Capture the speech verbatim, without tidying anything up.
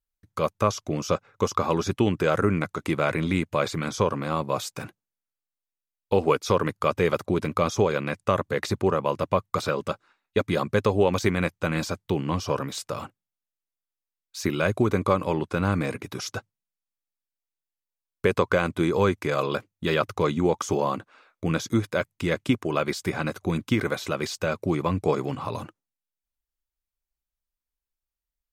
paikkaa taskuunsa, koska halusi tuntea rynnäkkökiväärin liipaisimen sormeaan vasten. Ohuet sormikkaat eivät kuitenkaan suojanneet tarpeeksi purevalta pakkaselta, ja pian Peto huomasi menettäneensä tunnon sormistaan. Sillä ei kuitenkaan ollut enää merkitystä. Peto kääntyi oikealle ja jatkoi juoksuaan, kunnes yhtäkkiä kipu lävisti hänet kuin kirves lävistää kuivan koivunhalon.